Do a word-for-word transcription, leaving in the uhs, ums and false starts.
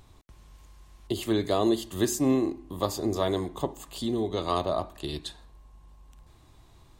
Ich will gar nicht wissen, was in seinem Kopfkino gerade abgeht.